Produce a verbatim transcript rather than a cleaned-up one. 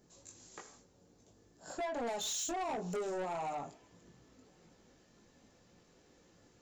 Хорошо было.